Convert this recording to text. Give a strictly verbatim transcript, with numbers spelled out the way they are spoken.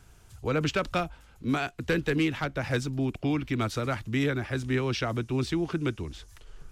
ولا باش تبقى ما تنتمي حتى حزب وتقول كما صرحت به أنا حزبي هو الشعب التونسي وخدمة تونس؟